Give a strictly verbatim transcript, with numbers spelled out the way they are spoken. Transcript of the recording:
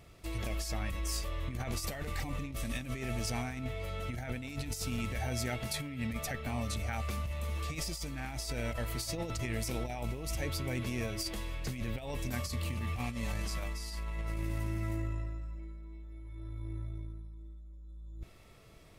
you have science. You have a startup company with an innovative design. You have an agency that has the opportunity to make technology happen. CASIS and NASA are facilitators that allow those types of ideas to be developed and executed on the I S S.